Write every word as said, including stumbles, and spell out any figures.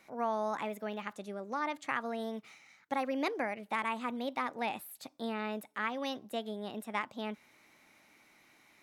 role. I was going to have to do a lot of traveling. But I remembered that I had made that list, and I went digging into that pantry.